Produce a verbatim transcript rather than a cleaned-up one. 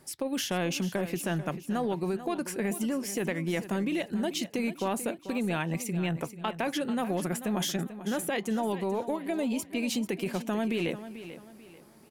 с повышающим коэффициентом. Налоговый кодекс разделил все дорогие автомобили на четыре класса премиальных сегментов, а также на возрасты машин. На сайте налогового органа есть перечень таких автомобилей.